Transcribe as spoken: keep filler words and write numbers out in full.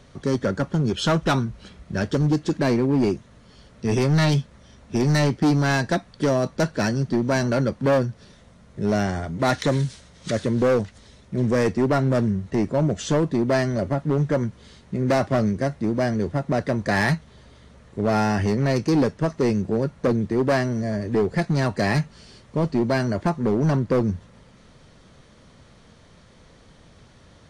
Ok, trợ cấp thất nghiệp sáu trăm đã chấm dứt trước đây đó quý vị. Thì hiện nay hiện nay FEMA cấp cho tất cả những tiểu bang đã nộp đơn là ba trăm đô. Nhưng về tiểu bang mình thì có một số tiểu bang là phát bốn trăm, nhưng đa phần các tiểu bang đều phát ba trăm cả. Và hiện nay cái lịch phát tiền của từng tiểu bang đều khác nhau cả. Có tiểu bang là phát đủ năm tuần,